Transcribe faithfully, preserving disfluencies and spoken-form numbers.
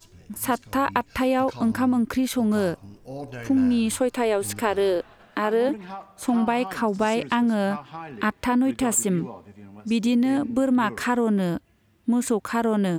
सातथा आठथायाव ओंखाम ओंख्रि सङो, फुंनि सयथायाव सिखारो आरो संबाय खावबाय आङो आठथा नयथासिम। बिदिनो बोरमा खार'नो, मोसौ खार'नो।